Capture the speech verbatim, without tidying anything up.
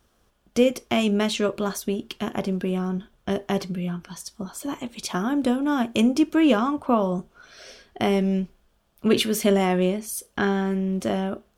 Did a measure up last week at Edinburgh, uh, Edinburgh Festival. I say that every time, don't I? Edinburgh Yarn Crawl, um, which was hilarious. And uh,